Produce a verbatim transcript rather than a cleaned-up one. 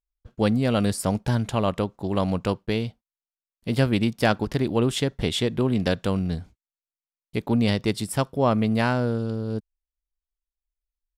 buồn nhiều là nửa sống tan cho là đâu cũ là một đâu bé ấy cho vì đi cha cụ thấy đi uống lúc xếp phải xếp đố liền đã trôn nữa cái cụ này hay tiệt chỉ sau qua mình nhá